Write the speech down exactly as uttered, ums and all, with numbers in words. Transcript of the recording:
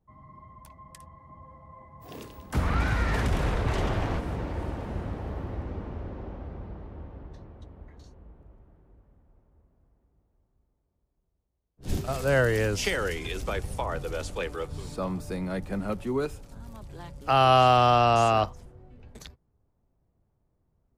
Oh, there he is. Cherry is by far the best flavor of food. Something I can help you with? Uh...